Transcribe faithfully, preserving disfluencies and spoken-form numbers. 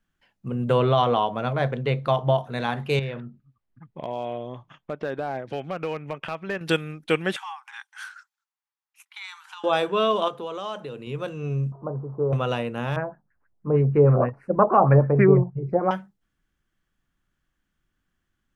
มันโดนหล่อหลอมมาตั้งแต่เป็นเด็กเกาะเบาะในร้านเกมอ๋อเข้าใจได้ผมมาโดนบังคับเล่นจนจนไม่ชอบ Survival เอาตัวรอดเดี๋ยวนี้มันมันคือเกมอะไรนะมันคือเกมอะไรเมื่อก่อนมันจะเป็นฟิลเกมนี้ใช่ไหม